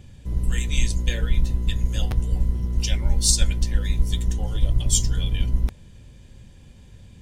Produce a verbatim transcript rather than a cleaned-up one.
Grady is buried in Melbourne General Cemetery, Victoria, Australia.